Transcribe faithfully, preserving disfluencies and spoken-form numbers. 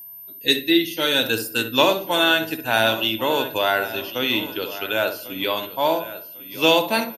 عده‌ای شاید استدلال کنند که تغییرات و ارزش‌های ایجاد شده از سوی آنها ذاتاً